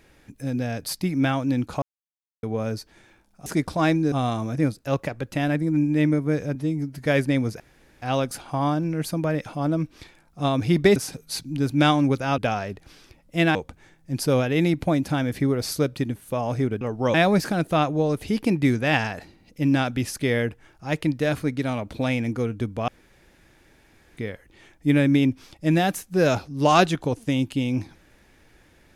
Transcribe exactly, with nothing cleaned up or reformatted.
and that steep mountain in Colorado it was. I climbed, um, I think it was El Capitan, I think the name of it, I think the guy's name was Alex Hahn or somebody, Hahnem. Um, he basically this mountain without died. And I hope. And so at any point in time, if he would have slipped, he'd fall, he would have rope. I always kind of thought, well, if he can do that and not be scared, I can definitely get on a plane and go to Dubai scared. You know what I mean? And that's the logical thinking